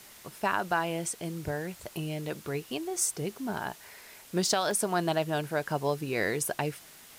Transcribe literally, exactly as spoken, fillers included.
fat bias in birth and breaking the stigma. Michelle is someone that I've known for a couple of years. I